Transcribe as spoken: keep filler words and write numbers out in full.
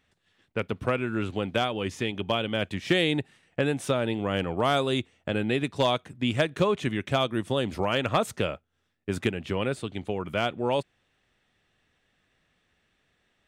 that the Predators went that way, saying goodbye to Matt Duchene and then signing Ryan O'Reilly. And at eight o'clock, the head coach of your Calgary Flames, Ryan Huska, is going to join us. Looking forward to that. We're also